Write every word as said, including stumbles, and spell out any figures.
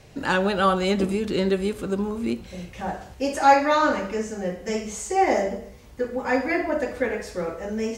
I went on the interview to interview for the movie. And cut. It's ironic, isn't it? They said, that I read what the critics wrote, and they